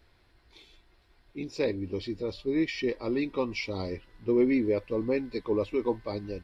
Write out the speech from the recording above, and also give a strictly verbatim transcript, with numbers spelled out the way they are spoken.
In seguito si trasferisce a Lincolnshire, dove vive attualmente con la sua compagna